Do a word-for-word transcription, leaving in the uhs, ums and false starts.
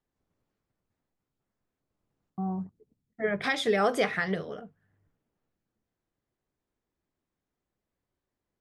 哦，是开始了解韩流了。